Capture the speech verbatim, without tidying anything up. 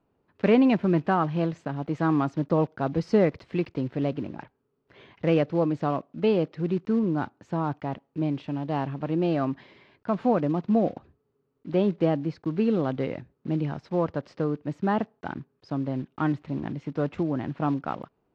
Föreningen för mental hälsa har tillsammans med tolkar besökt flyktingförläggningar. Reija Tuomisalo vet hur de tunga saker människorna där har varit med om kan få dem att må. Det är inte att de skulle vilja dö, men de har svårt att stå ut med smärtan som den ansträngande situationen framkallar.